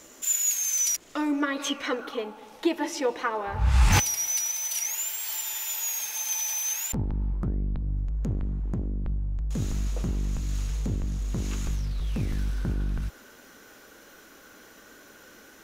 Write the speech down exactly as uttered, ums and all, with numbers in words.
O mighty pumpkin, give us your power.